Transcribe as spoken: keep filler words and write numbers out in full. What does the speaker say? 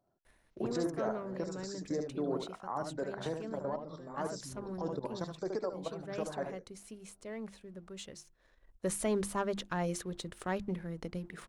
في was gone only a جسد moment or two when she felt a strange feeling, as of someone looking at her. Then she raised her head to see, staring through the bushes, the same savage eyes which had frightened her the day before.